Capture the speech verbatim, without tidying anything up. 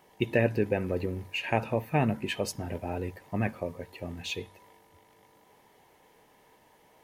Itt erdőben vagyunk, s hátha a fának is hasznára válik, ha meghallgatja a mesét.